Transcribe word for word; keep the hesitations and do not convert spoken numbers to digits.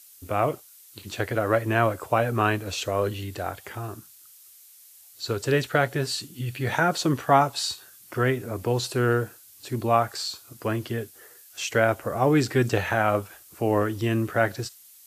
about. You can check it out right now at quiet mind astrology dot com. So today's practice, if you have some props, great, a bolster, two blocks, a blanket, a strap are always good to have for yin practice.